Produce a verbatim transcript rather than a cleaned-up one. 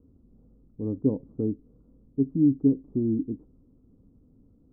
what I've got. So if you get to